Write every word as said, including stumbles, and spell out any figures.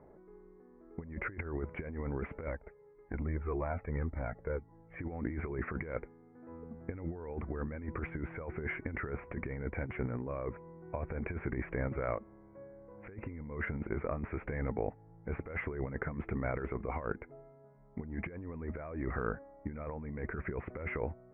When you treat her with genuine respect, it leaves a lasting impact that she won't easily forget. In a world where many pursue selfish interests to gain attention and love, authenticity stands out. Faking emotions is unsustainable, especially when it comes to matters of the heart. When you genuinely value her, you not only make her feel special,